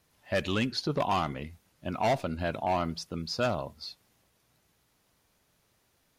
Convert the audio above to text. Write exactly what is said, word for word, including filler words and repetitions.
had links to the army and often had arms themselves.